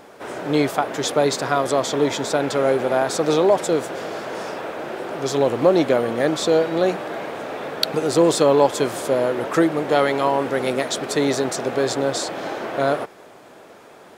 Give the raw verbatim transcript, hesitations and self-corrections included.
New factory space to house our solution centre over there. So there's a lot of there's a lot of money going in, certainly, but there's also a lot of uh, recruitment going on, bringing expertise into the business. Uh,